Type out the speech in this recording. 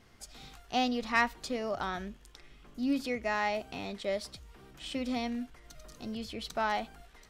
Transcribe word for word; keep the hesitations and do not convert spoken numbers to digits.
and you'd have to um, use your guy and just shoot him and use your spy.